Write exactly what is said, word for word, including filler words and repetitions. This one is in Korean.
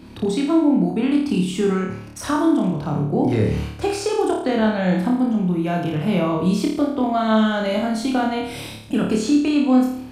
도시환경 모빌리티 이슈를 사 분 정도 다루고 예. 택시 부족 대란을 삼 분 정도 이야기를 해요. 이십 분 동안의 한 시간에 이렇게 십이 분